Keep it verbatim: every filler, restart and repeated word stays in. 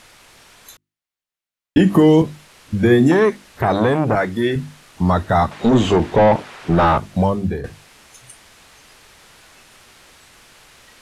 Iko, denye kalenda gị maka nzukọ na Monday.